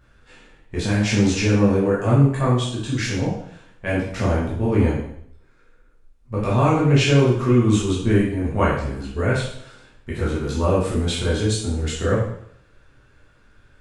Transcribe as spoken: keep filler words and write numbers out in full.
His actions generally were unconstitutional and trying to bully him. But the heart of Michel de Cruz was big and white in his breast because of his love for Miss Fezis, the nurse girl.